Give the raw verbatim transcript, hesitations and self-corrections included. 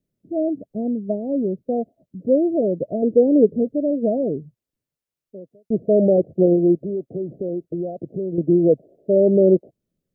print and value. So, David and Danny, take it away. So thank you so much, Lee. We do appreciate the opportunity to do what so many